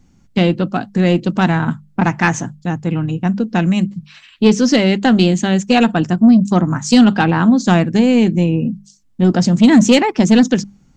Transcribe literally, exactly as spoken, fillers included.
crédito, pa- crédito para, para casa, o sea, te lo niegan totalmente. Y eso se debe también, ¿sabes qué? A la falta como de información, lo que hablábamos, saber de, de, de educación financiera que hacen las personas